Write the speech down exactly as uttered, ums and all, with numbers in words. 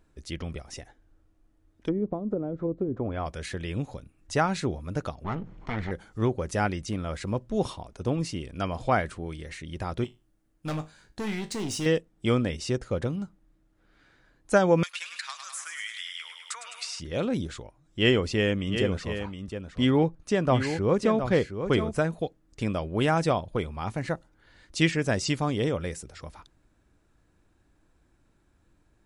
几种表现。对于房子来说，最重要的是灵魂，家是我们的港湾，但是如果家里进了什么不好的东西，那么坏处也是一大堆。那么对于这些有哪些特征呢？在我们平常的词语里有中邪了一说，也有些民间的说法，比如见到蛇交配会有灾祸，听到乌鸦叫会有麻烦事儿。其实在西方也有类似的说法。